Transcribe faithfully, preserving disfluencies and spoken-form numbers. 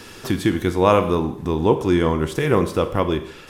too, too, because a lot of the the locally owned or state-owned stuff probably